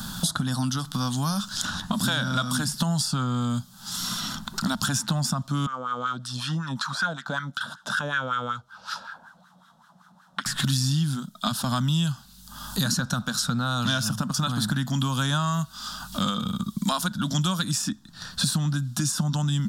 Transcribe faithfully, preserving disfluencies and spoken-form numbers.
ce que les Rangers peuvent avoir. Après, euh... la prestance... Euh... La prestance un peu divine et tout ça, elle est quand même très exclusive à Faramir. Et à certains personnages. Et à certains personnages, ouais. Parce que les Gondoriens... Euh, bah en fait, le Gondor, ils, ce sont des descendants des,